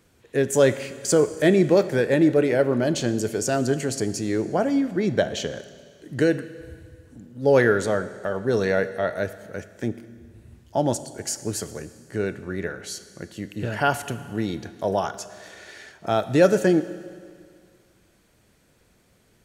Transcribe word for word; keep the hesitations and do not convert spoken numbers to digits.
It's like, so any book that anybody ever mentions, if it sounds interesting to you, why don't you read that shit? Good lawyers are, are really, I, I, I think, almost exclusively good readers. Like you, you yeah. have to read a lot. Uh, the other thing